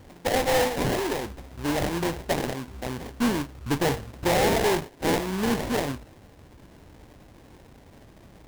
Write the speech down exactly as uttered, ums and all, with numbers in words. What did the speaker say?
they wanted we understand and see, because God is omniscient.